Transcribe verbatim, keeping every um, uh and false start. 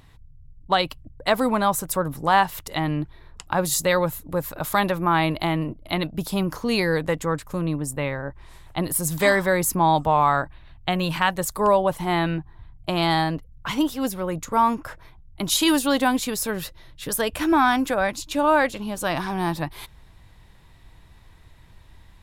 like everyone else had sort of left, and I was just there with, with a friend of mine, and, and it became clear that George Clooney was there. And it's this very, very small bar, and he had this girl with him, and I think he was really drunk, and she was really drunk. She was sort of, she was like, come on, George, George. And he was like, I'm not.